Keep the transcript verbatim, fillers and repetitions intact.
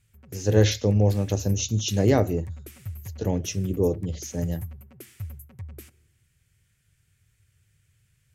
Zresztą można czasem śnić na jawie, wtrącił niby od niechcenia.